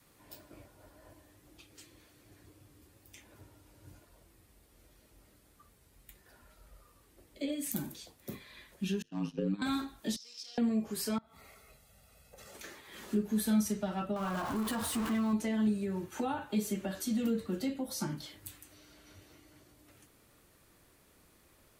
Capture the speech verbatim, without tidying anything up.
Et cinq. Je change de main, j'écale mon coussin. Le coussin, c'est par rapport à la hauteur supplémentaire liée au poids, et c'est parti de l'autre côté pour cinq.